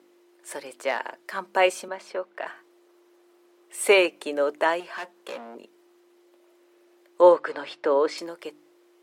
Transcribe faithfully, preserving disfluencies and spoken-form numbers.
それじゃあ乾杯しましょうか。世紀の大発見に多くの人を押しのけ